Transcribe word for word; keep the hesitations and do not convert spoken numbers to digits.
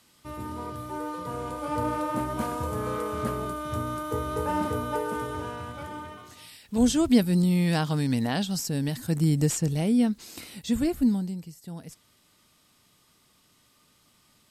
Bonjour, bienvenue à Remue Ménage en ce mercredi de soleil. Je voulais vous demander une question. Est-ce